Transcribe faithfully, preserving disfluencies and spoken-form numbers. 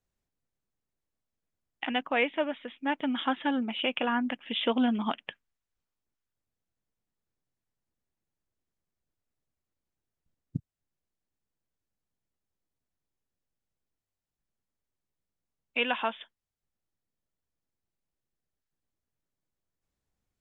انا كويسة، بس سمعت ان حصل مشاكل عندك في الشغل النهاردة. ايه اللي حصل؟